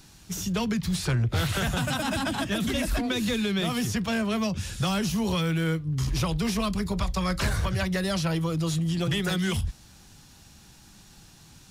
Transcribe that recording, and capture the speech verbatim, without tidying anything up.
Accident mais tout seul. Et après il se fout de ma gueule le mec. Non mais c'est pas vraiment. Non un jour euh, le genre deux jours après qu'on parte en vacances, première galère, j'arrive dans une ville en Italie. Un mur.